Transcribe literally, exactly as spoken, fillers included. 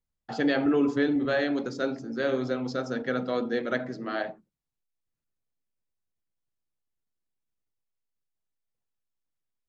عشان يعملوا الفيلم بقى ايه متسلسل زي زي المسلسل كده، تقعد ايه مركز معاه.